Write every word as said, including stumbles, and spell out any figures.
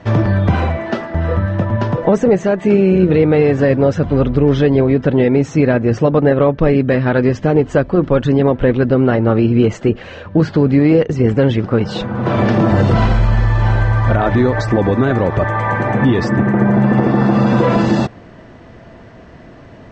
osam je sati, vrijeme je za jednosatno druženje u jutarnjoj emisiji Radio Slobodna Evropa i B H radio stanica koju počinjemo pregledom najnovijih vijesti. U studiju je Zvijezdan Živković. Radio Slobodna Evropa. Vijesti.